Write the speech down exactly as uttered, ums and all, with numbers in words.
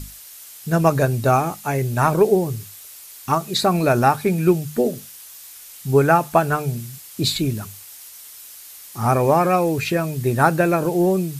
na maganda ay naroon ang isang lalaking lumpong mula pa ng isilang. Araw-araw siyang dinadala roon